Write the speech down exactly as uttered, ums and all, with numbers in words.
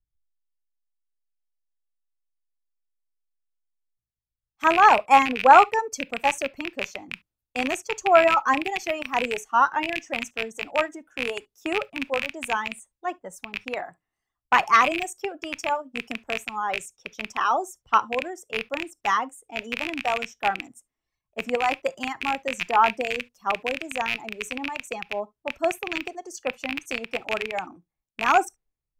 Hello and welcome to Professor Pincushion. In this tutorial, I'm going to show you how to use hot iron transfers in order to create cute embroidered designs like this one here. By adding this cute detail, you can personalize kitchen towels, pot holders, aprons, bags, and even embellish garments. If you like the Aunt Martha's Dog Day cowboy design I'm using in my example, we'll post the link in the description so you can order your own. Now let's